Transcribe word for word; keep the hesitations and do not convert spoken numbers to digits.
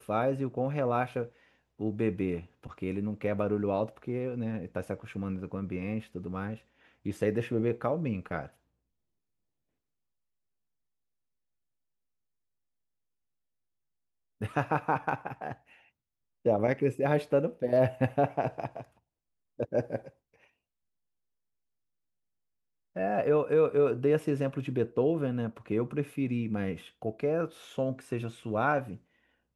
faz e o quão relaxa o bebê, porque ele não quer barulho alto, porque, né, ele tá se acostumando com o ambiente e tudo mais. Isso aí deixa o bebê calminho, cara. Já vai crescer arrastando o pé. É, eu, eu, eu dei esse exemplo de Beethoven, né? Porque eu preferi, mas qualquer som que seja suave.